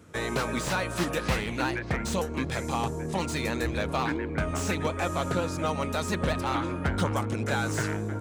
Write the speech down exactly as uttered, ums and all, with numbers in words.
And we sight through the aim like salt and pepper, Fonzie and them leather. Say whatever cause no one does it better. Corrupt and does